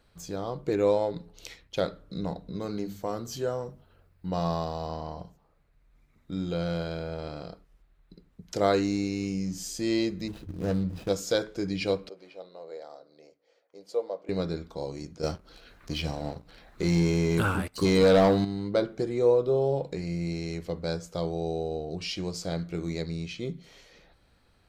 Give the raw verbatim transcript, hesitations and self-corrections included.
Infanzia, però, cioè, no, non l'infanzia, ma le- tra i sedici, ehm, diciassette, diciotto, diciannove anni, insomma, prima del Covid, diciamo, e Ah, ecco. perché era un bel periodo e vabbè, stavo, uscivo sempre con gli amici